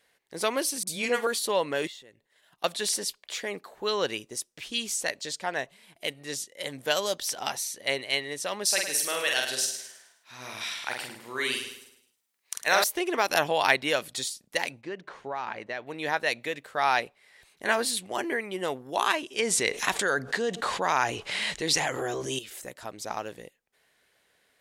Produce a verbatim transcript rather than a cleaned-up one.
It's almost this universal emotion of just this tranquility, this peace that just kind of it just envelops us. And, and it's almost like this moment of just, ah, I can breathe. And I was thinking about that whole idea of just that good cry, that when you have that good cry, and I was just wondering, you know, why is it after a good cry, there's that relief that comes out of it?